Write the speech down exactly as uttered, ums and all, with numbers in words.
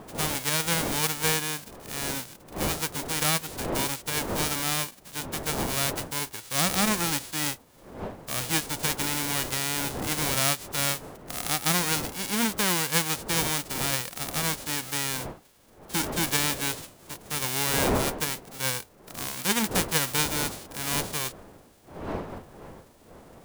come together, motivated, and it was the complete opposite. Golden State blew them out just because of a lack of focus. So I, I don't really see uh, Houston taking any more games, even without Steph. I, I don't really, even if they were able to steal one tonight, I, I don't see it being too too dangerous for, for the Warriors. I think that um, they're going to take care of business, and also